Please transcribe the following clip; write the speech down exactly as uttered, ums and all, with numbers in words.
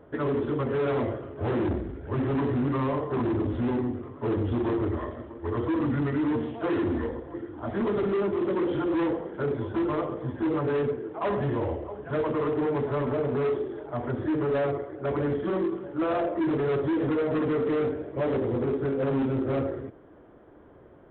La versión mañana, hoy, hoy tenemos una organización con su propiedad. Buenas tardes, bienvenidos a Euro. Así que también estamos haciendo el sistema, sistema de audio. Ya cuando retomamos a Ramos, apreciando la, la presión, la iluminación, y verán que vamos a ofrecer a la